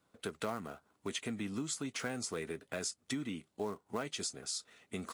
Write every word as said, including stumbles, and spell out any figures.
of dharma, which can be loosely translated as duty or righteousness, includes